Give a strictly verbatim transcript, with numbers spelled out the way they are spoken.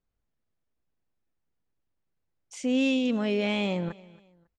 Sí, muy bien.